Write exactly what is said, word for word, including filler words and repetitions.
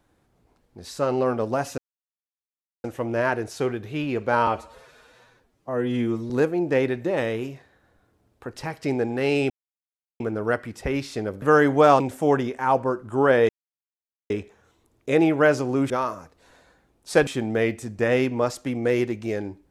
His son learned a lesson from that, and so did he, about, are you living day to day, protecting the name and the reputation of very well nineteen forty Albert Gray, any resolution God said made today must be made again